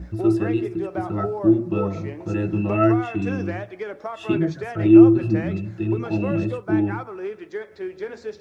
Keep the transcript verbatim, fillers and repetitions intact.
socialistas, tipo, sei lá, Cuba, Coreia do Norte, China já saiu desse movimento, não tem como, mas, tipo,